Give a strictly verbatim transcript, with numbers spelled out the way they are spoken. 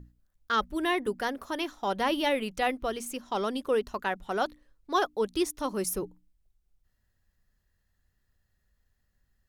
আপোনাৰ দোকানখনে সদায় ইয়াৰ return policy সলনি কৰি থকাৰ ফলত মই অতিষ্ঠ হৈছোঁ।